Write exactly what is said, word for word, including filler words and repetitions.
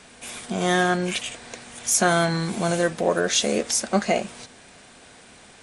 and some one of their border shapes. Okay.